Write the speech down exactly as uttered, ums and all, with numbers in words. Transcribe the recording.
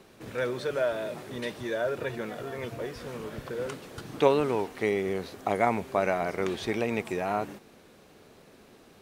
¿Reduce la inequidad regional en el país, en lo que usted ha dicho? Todo lo que hagamos para reducir la inequidad